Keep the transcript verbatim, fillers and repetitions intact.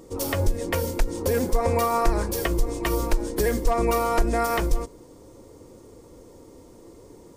Impangwana, impangwana.